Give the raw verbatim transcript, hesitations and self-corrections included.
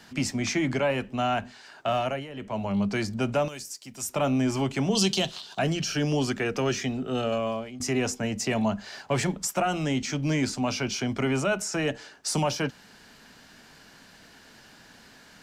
письма. Еще играет на э, рояле, по-моему. То есть доносятся какие-то странные звуки музыки. А Ницше и музыка — это очень э, интересная тема. В общем, странные, чудные, сумасшедшие импровизации, сумасшедшие...